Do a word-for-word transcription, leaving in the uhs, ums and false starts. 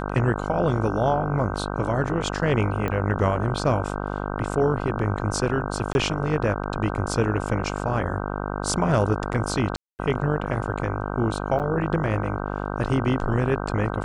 and recalling the long months of arduous training he had undergone himself before he had been considered sufficiently adept to be considered a finished flyer, smiled at the conceit of the ignorant African who was already demanding that he be permitted to make a